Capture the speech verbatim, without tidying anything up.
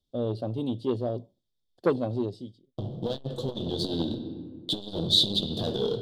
呃，想听你介绍更详细的细节。Vibe coding 就是就是那种心情态的